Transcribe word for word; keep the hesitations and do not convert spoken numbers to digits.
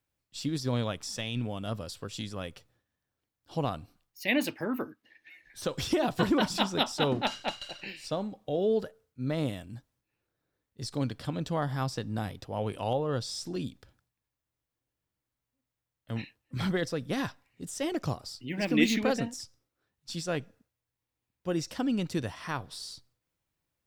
she was the only like sane one of us where she's like, hold on. Santa's a pervert. So yeah, pretty much she's like, so some old man is going to come into our house at night while we all are asleep. And my parents like, yeah, it's Santa Claus. You don't have an issue with that? She's like, but he's coming into the house.